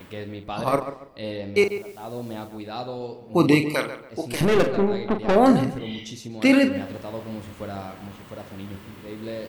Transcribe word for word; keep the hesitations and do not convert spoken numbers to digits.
que es mi padre, eh, me ha tratado, me ha cuidado, वो देखकर वो कहने लगता है तू कौन है, तेरे me ha tratado como si fuera como si fuera su niño, increíble.